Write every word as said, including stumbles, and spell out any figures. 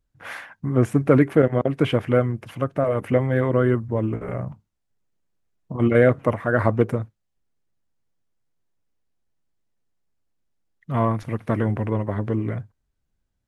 بس انت ليك في، ما قلتش افلام، انت اتفرجت على افلام ايه قريب ولا ولا ايه اكتر حاجة حبيتها؟ اه اتفرجت عليهم برضه، انا بحب